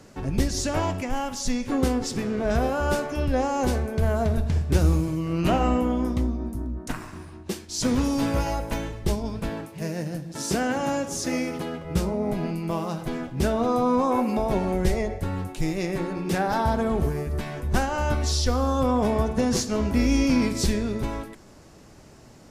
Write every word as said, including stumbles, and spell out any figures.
And this song of secrets be love, love, love, love, love. So I won't hesitate no more, no more. It cannot wait. I'm sure there's no need to